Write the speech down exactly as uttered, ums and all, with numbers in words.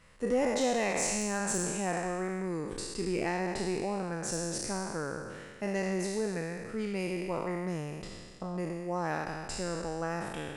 The dead Jedik's hands and head were removed to be added to the ornaments of his conqueror, and then his women cremated what remained, amid wild and terrible laughter.